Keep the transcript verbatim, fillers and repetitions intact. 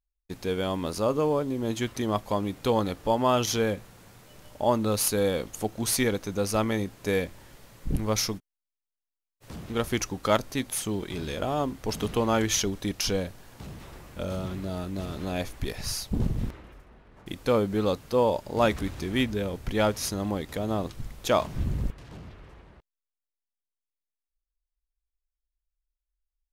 Ste veoma zadovoljni, međutim ako vam ni to ne pomaže, onda se fokusirate da zamenite vašu grafičku karticu ili RAM, pošto to najviše utiče na, na, na F P S. I to bi bilo to, lajkujte video, prijavite se na moj kanal, ćao!